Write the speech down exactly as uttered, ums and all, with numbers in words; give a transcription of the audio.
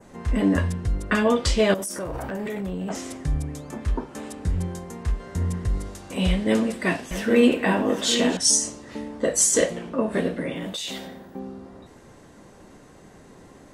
And the owl tails go underneath. And then we've got three owl chests that sit over the branch.